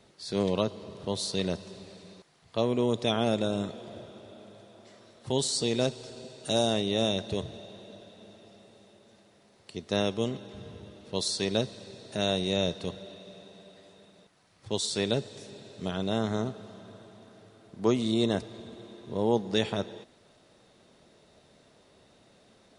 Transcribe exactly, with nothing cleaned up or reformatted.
سورة فصلت. قوله تعالى فصلت آياته، كتاب فصلت آياته. فصلت معناها بينت ووضحت.